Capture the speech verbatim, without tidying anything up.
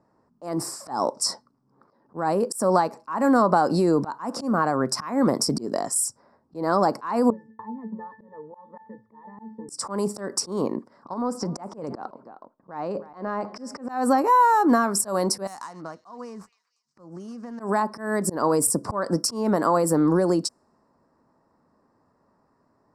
and felt, right? So like, I don't know about you, but I came out of retirement to do this. You know, like I was, I had not done a world record skydive since twenty thirteen, almost a decade ago, right? And I, just because I was like, oh, I'm not so into it. I'm like always believe in the records and always support the team and always am really